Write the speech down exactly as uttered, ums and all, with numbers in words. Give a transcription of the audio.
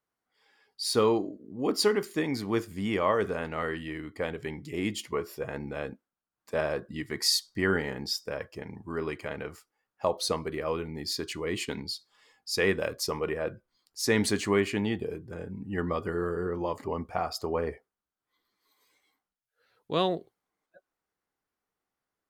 So, what sort of things with V R then are you kind of engaged with then that that you've experienced that can really kind of help somebody out in these situations? Say that somebody had same situation you did, then your mother or loved one passed away. Well,